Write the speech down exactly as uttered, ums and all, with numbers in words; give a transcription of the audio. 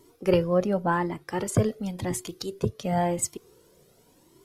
Gregorio va a la cárcel mientras que Kitty queda desfigurada.